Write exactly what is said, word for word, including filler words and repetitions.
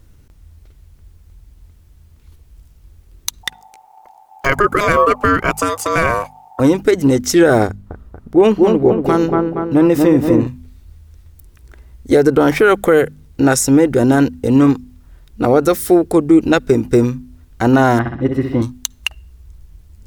Onyimpa gyina akyiri a wonhun wɔ kwan no ne finfin. Yɛde dɔnhwere kor na semeduanan enum na wɔdze fow kodu na pempem ana ne tifi.